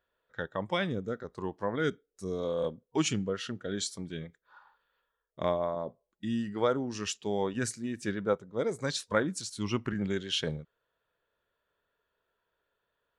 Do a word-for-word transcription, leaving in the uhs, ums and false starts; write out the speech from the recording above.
Такая компания, да, которая управляет э, очень большим количеством денег. А, и говорю уже, что если эти ребята говорят, значит, в правительстве уже приняли решение.